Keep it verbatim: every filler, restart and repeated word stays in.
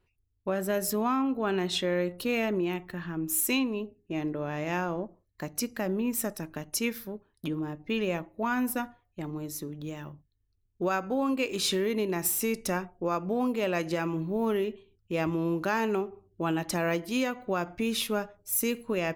Wazazi wangu wanasherehekea miaka hamsini ya ndoa yao katika misa takatifu Jumapili ya kwanza ya mwezi ujao. Wabunge ishirini na sita wa Bunge la Jamhuri ya Muungano wanatarajia kuapishwa siku ya